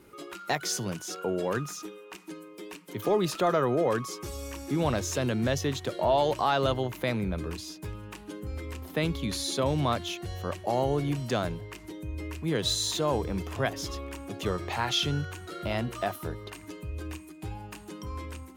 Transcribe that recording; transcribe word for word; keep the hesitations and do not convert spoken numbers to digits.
Excellence Awards. Before we start our awards, we want to send a message to all iLevel family members. Thank you so much for all you've done. We are so impressed with your passion and effort.